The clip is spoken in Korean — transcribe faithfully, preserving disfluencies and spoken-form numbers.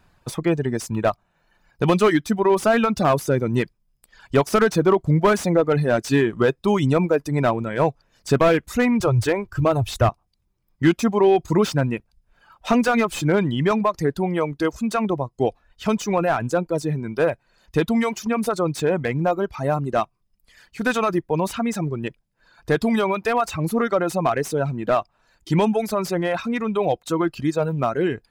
소개해드리겠습니다. 네, 먼저 유튜브로 사일런트 아웃사이더님. 역사를 제대로 공부할 생각을 해야지 왜 또 이념 갈등이 나오나요? 제발 프레임 전쟁 그만합시다. 유튜브로 브로시나님. 황장엽 씨는 이명박 대통령 때 훈장도 받고 현충원에 안장까지 했는데 대통령 추념사 전체의 맥락을 봐야 합니다. 휴대전화 뒷번호 삼이삼구님. 대통령은 때와 장소를 가려서 말했어야 합니다. 김원봉 선생의 항일운동 업적을 기리자는 말을